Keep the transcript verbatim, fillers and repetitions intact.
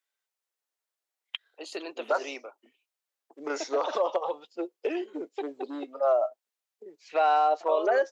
تحس ان انت في زريبه بالظبط في زريبه. ف فوالله